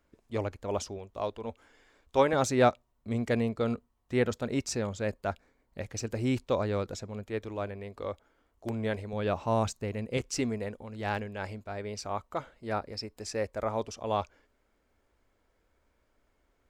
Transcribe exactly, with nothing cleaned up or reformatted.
jollakin tavalla suuntautunut. Toinen asia, minkä niin kuin tiedostan itse, on se, että ehkä sieltä hiihtoajoilta semmoinen tietynlainen niin kuin kunnianhimo ja haasteiden etsiminen on jäänyt näihin päiviin saakka. Ja, ja sitten se, että rahoitusala